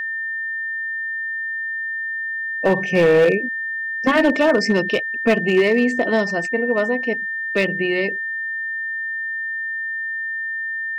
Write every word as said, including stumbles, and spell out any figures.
Ok. Claro, claro, sino que perdí de vista, no, ¿sabes qué es lo que pasa? Que perdí de,